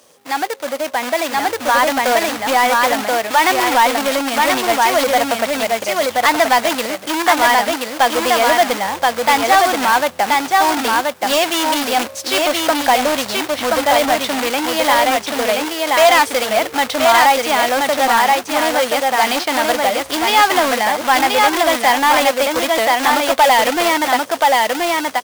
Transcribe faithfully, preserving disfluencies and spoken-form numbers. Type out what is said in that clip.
நமது புதுகை பண்பலை நமது வாரம் பண்பலை வியாழக்கிழமை தோறும் வனமும் வாழ்வியலும் என்ற நிகழ்ச்சி ஒளிபரப்பப்பட்டு நிகழ்ச்சி ஒளிபரப்பு அந்த வகையில் இந்த வகையில் பகுதி எழுபதுல தஞ்சாவூர் மாவட்டம் தஞ்சாவூர் மாவட்டம் ஏவிவிஎம் ஸ்ரீ புஷ்பம் கல்லூரியின் முதுகலை மற்றும் விலங்கியல் ஆராய்ச்சி துறை பேராசிரியர் மற்றும் ஆராய்ச்சி ஆலோசகர் ஆராய்ச்சி முனைவர் கணேசன் அவர்கள் இந்தியாவில் உள்ள வன விலங்குகள் சரணாலயத்தை குறித்து நமக்கு பல அருமையான நமக்கு பல அருமையான